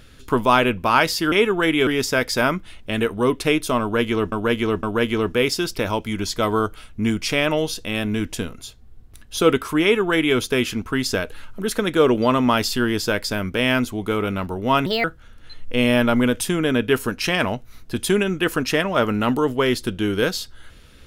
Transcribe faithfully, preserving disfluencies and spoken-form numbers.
provided by Sirius Radio Sirius X M, and it rotates on a regular, a regular, a regular basis to help you discover new channels and new tunes. So to create a radio station preset, I'm just going to go to one of my Sirius X M bands. We'll go to number one here, and I'm going to tune in a different channel. To tune in a different channel, I have a number of ways to do this.